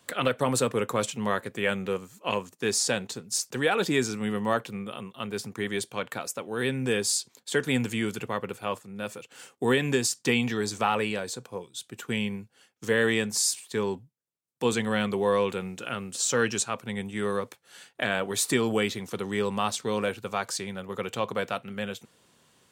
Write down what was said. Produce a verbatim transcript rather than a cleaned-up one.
And I promise I'll put a question mark at the end of, of this sentence. The reality is, as we remarked on, on, on this in previous podcasts, that we're in this, certainly in the view of the Department of Health and NPHET, we're in this dangerous valley, I suppose, between variants still buzzing around the world and, and surges happening in Europe. Uh, we're still waiting for the real mass rollout of the vaccine, and we're going to talk about that in a minute.